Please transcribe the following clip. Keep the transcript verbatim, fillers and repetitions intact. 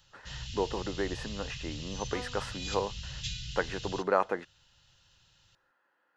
Bylo to v době, kdy jsem měl ještě jinýho pejska svýho, takže to budu brát tak,